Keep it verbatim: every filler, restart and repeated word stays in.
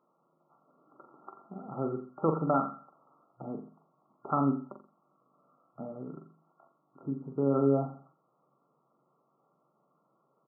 I was talking about uh, tiny uh, pieces earlier.